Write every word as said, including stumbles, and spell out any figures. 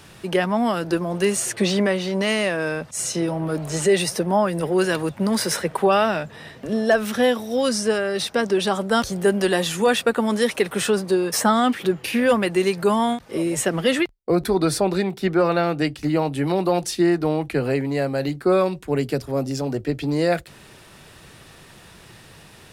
Également, euh, demander ce que j'imaginais euh, si on me disait justement une rose à votre nom, ce serait quoi ? La vraie rose, euh, je sais pas, de jardin qui donne de la joie, je sais pas comment dire, quelque chose de simple, de pur, mais d'élégant, et ça me réjouit. Autour de Sandrine Kiberlin, des clients du monde entier, donc réunis à Malicorne pour les quatre-vingt-dix ans des pépinières.